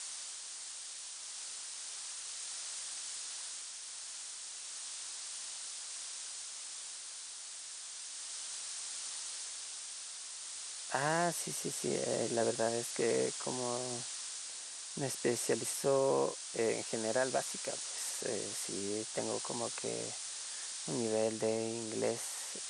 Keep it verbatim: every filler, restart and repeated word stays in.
Ah, sí, sí, sí, eh, la verdad es que como me especializo eh, en general básica, pues eh, sí tengo como que un nivel de inglés